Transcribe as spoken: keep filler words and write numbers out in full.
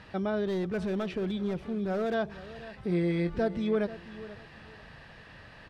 La madre de Plaza de Mayo, línea fundadora, eh, Tati, bueno,